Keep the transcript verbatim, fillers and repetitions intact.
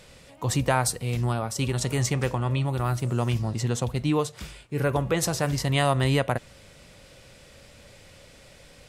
cositas eh, nuevas, ¿sí? Que no se queden siempre con lo mismo, que no hagan siempre lo mismo. Dice, los objetivos y recompensas se han diseñado a medida para